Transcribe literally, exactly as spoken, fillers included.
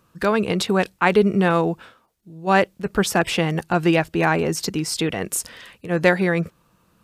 Going into it, I didn't know what the perception of the F B I is to these students. You know, they're hearing